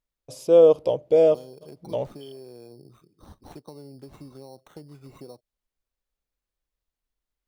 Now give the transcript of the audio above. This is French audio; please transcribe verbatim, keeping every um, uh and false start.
sœur, ton père. Euh, écoute, Donc, c'est c'est quand même une décision très difficile à